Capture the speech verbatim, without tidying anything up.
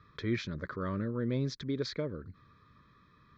The constitution of the corona remains to be discovered.